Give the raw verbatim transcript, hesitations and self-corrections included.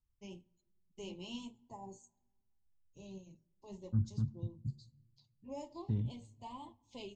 de, de ventas, eh, pues de muchos Ujú. productos. Luego Sí. está Facebook.